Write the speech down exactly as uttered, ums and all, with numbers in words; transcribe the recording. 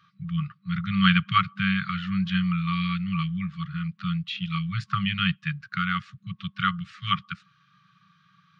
Bun, mergând mai departe, ajungem la, nu la Wolverhampton, ci la West Ham United, care a făcut o treabă foarte